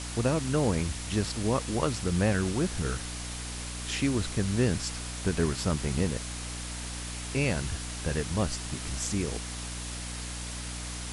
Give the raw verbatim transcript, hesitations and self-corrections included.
without knowing just what was the matter with her. She was convinced that there was something in it, and that it must be concealed.